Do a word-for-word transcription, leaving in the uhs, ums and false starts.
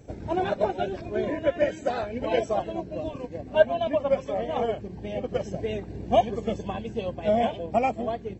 Nipe pesa, nipe pesa. Nipe pesa. Nipe pesa. Halafu